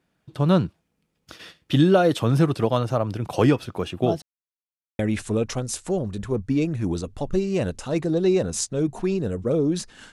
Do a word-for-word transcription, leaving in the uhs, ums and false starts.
부터는 빌라에 전세로 들어가는 사람들은 거의 없을 것이고 맞아. Mary Fuller transformed into a being who was a poppy and a tiger lily and a snow queen and a rose.